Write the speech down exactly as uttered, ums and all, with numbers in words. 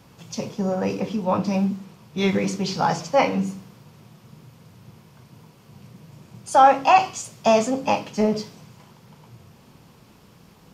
particularly if you're wanting very, very specialised things. So acts as an acted